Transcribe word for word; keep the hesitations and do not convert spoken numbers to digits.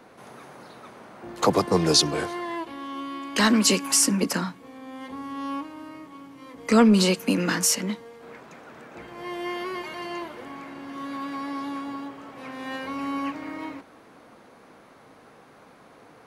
Kapatmam lazım Bayan. Gelmeyecek misin bir daha? Görmeyecek miyim ben seni?